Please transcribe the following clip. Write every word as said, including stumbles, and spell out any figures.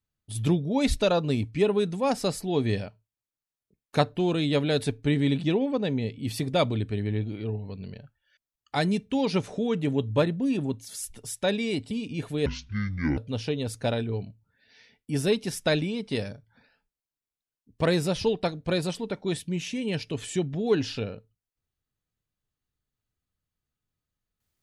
С другой стороны, первые два сословия, которые являются привилегированными и всегда были привилегированными, они тоже в ходе вот борьбы, вот в столетий их выяснили отношения с королем. И за эти столетия произошло, так, произошло такое смещение, что все больше